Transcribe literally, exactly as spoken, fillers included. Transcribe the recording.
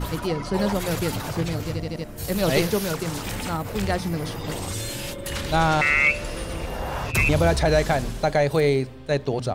没电，所以那时候没有电，所以没有电，电电电，哎，没有电就没有电，那不应该是那个时候。那你要不要猜猜看，大概会在多早？